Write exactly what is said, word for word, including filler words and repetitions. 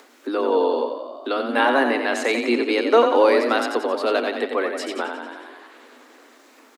¿Lo, lo nadan en aceite hirviendo o es más como solamente por encima?